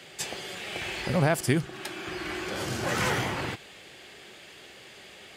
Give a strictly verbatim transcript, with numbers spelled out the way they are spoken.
I don't have to.